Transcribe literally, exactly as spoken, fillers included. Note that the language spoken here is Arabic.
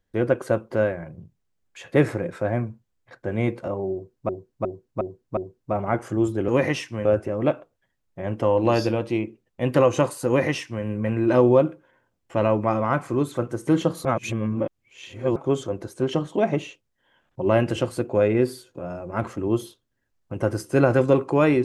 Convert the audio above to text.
شخصيتك ثابتة يعني، مش هتفرق، فاهم؟ اختنيت او بقى, بقى, بقى, بقى, بقى معاك فلوس دلوقتي وحش من دلوقتي او لا. يعني انت والله بز... دلوقتي انت لو شخص وحش من من الاول، فلو بقى معاك فلوس فانت ستيل شخص مش مش فلوس، فانت ستيل شخص وحش. والله انت شخص كويس فمعاك فلوس، انت هتستيل هتفضل كويس.